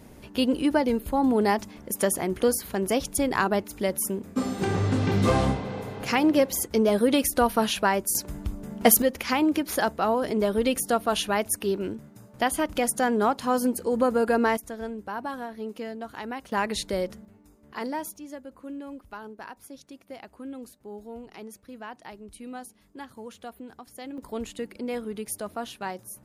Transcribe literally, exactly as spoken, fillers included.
Gegenüber dem Vormonat ist das ein Plus von sechzehn Arbeitsplätzen. Kein Gips in der Rüdigsdorfer Schweiz. Es wird keinen Gipsabbau in der Rüdigsdorfer Schweiz geben. Das hat gestern Nordhausens Oberbürgermeisterin Barbara Rinke noch einmal klargestellt. Anlass dieser Bekundung waren beabsichtigte Erkundungsbohrungen eines Privateigentümers nach Rohstoffen auf seinem Grundstück in der Rüdigsdorfer Schweiz.